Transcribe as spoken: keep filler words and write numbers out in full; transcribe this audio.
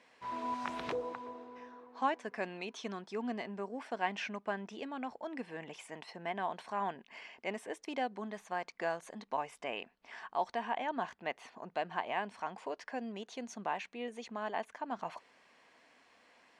Heute können Mädchen und Jungen in Berufe reinschnuppern, die immer noch ungewöhnlich sind für Männer und Frauen. Denn es ist wieder bundesweit Girls and Boys Day. Auch der H R macht mit. Und beim H R in Frankfurt können Mädchen zum Beispiel sich mal als Kamerafrau